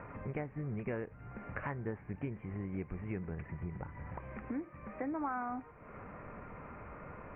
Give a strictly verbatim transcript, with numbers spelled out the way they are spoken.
应该是你那个看的 skin 其实也不是原本的 skin 吧？嗯，真的吗？